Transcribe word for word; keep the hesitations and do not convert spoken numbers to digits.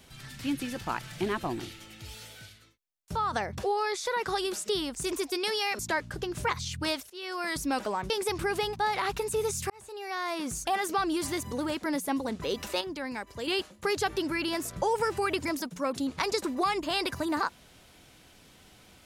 T N Cs apply. In-app only. Father, or should I call you Steve? Since it's a new year, start cooking fresh with fewer smoke alarms. Things improving, but I can see the stress in your eyes. Anna's mom used this Blue Apron assemble and bake thing during our playdate. Pre-chopped ingredients, over forty grams of protein, and just one pan to clean up.